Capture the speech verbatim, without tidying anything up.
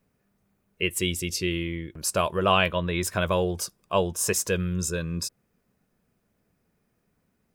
it's easy to start relying on these kind of old old systems and